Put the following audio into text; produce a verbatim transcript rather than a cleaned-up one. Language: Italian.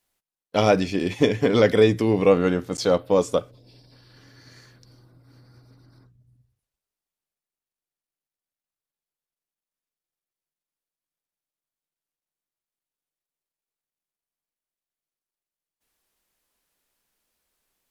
Ah, dici, la crei tu proprio l'infezione apposta.